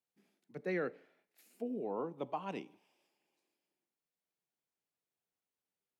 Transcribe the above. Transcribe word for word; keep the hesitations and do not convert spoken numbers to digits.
but they are for the body.